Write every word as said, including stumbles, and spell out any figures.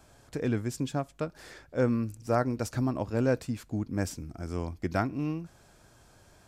Aktuelle Wissenschaftler ähm, sagen, das kann man auch relativ gut messen. Also Gedanken